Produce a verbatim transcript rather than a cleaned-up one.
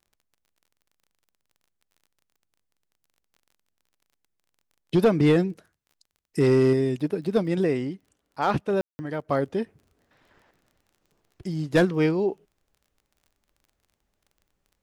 Yo también, eh, yo, ta- yo también leí hasta la primera parte y ya luego